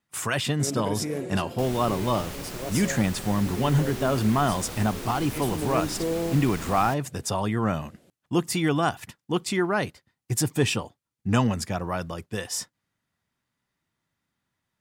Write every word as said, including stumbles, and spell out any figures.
Fresh installs and a whole lot of love, you transformed one hundred thousand miles and a body full of rust into a drive that's all your own. Look to your left. Look to your right. It's official. No one's got a ride like this.